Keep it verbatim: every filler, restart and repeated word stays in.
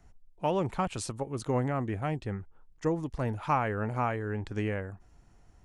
all unconscious of what was going on behind him, drove the plane higher and higher into the air.